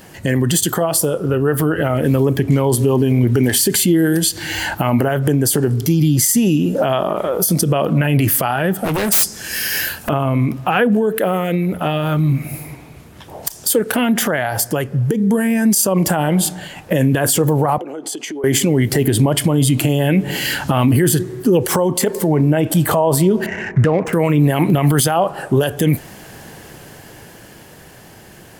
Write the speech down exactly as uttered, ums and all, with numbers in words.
And we're just across the, the river uh, in the Olympic Mills building. We've been there six years, um, but I've been the sort of D D C uh, since about ninety-five, I guess. Um, I work on um, sort of contrast, like big brands sometimes, and that's sort of a Robin Hood situation where you take as much money as you can. Um, here's a little pro tip for when Nike calls you. Don't throw any num- numbers out. Let them